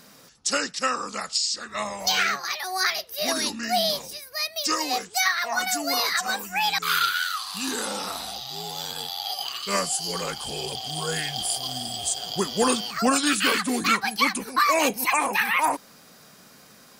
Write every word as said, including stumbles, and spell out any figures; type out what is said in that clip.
Take care of that shit. Oh. No, I don't want to do what it. Do you mean, Please, though? Just let me do live. it. No, I want to live. I want freedom. Yeah, boy. That's what I call a brain freeze. Wait, what are what are these guys doing here? What the? Oh, ow, ow.